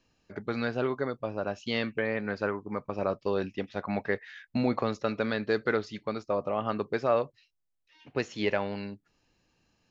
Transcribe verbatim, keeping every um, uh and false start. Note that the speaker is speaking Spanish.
que pues no es algo que me pasara siempre, no es algo que me pasara todo el tiempo, o sea, como que muy constantemente, pero sí cuando estaba trabajando pesado, pues sí era un